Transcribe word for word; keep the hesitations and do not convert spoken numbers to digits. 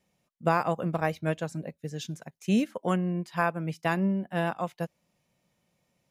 war auch im Bereich Mergers und Acquisitions aktiv und habe mich dann äh, auf das